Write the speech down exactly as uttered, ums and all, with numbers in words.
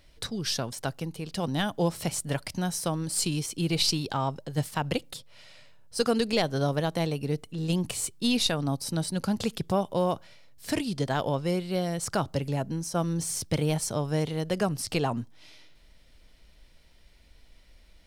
Torshavstakken til Tonje og festdraktene som sys i regi av The Fabric, så kan du glede deg over at jeg legger ut links i shownotesene som du kan klikke på og fryde deg over skapergleden som spres over det ganske land.